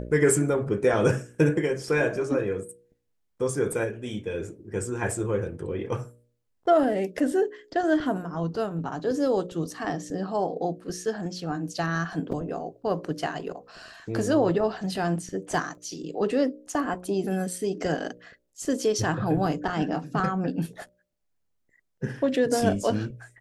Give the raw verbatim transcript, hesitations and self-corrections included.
那个是弄不掉的。那个虽然就算有都是有在沥的，可是还是会很多油。对，可是就是很矛盾吧，就是我煮菜的时候，我不是很喜欢加很多油或者不加油，可是我又很喜欢吃炸鸡。我觉得炸鸡真的是一个世界上很伟大一个发明。我觉得我